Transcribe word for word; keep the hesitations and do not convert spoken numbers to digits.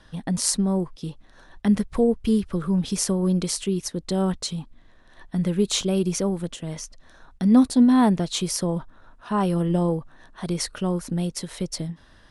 and smoky, and the poor people whom he saw in the streets were dirty, and the rich ladies overdressed, and not a man that she saw, high or low, had his clothes made to fit him.